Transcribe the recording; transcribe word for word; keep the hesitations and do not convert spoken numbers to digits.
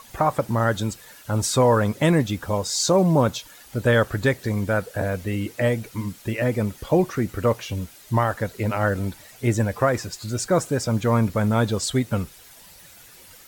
profit margins and soaring energy costs so much that they are predicting that uh, the egg the egg and poultry production market in Ireland is in a crisis. To discuss this, I'm joined by Nigel Sweetman.